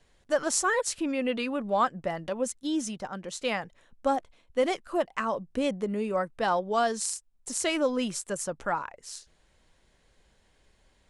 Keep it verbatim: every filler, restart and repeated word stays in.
That the science community would want Benda was easy to understand, but that it could outbid the New York Bell was, to say the least, a surprise.